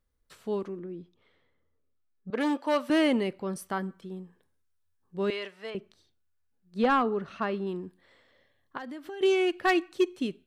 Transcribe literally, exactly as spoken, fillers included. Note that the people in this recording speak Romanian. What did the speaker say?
forului. Brâncovene, Constantin, boier vechi, gheaur hain, adevăr e că ai chitit